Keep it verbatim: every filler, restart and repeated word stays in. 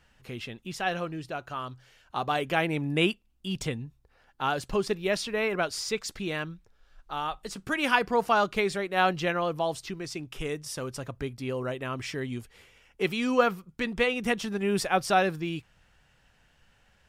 east idaho news dot com uh, by a guy named Nate Eaton. Uh, it was posted yesterday at about six p.m. Uh, it's a pretty high-profile case right now in general. It involves two missing kids, so it's like a big deal right now. I'm sure you've, if you have been paying attention to the news outside of the